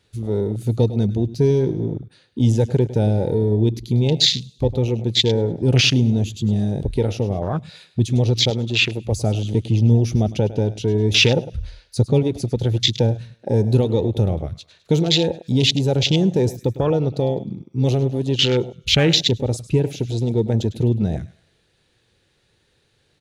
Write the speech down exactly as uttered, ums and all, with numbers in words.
w wygodne buty i zakryte łydki mieć po to, żeby cię roślinność nie pokieraszowała. Być może trzeba będzie się wyposażyć w jakiś nóż, maczetę czy sierp, cokolwiek, co potrafi ci tę drogę utorować. W każdym razie, jeśli zarośnięte jest to pole, no to możemy powiedzieć, że przejście po raz pierwszy przez niego będzie trudne.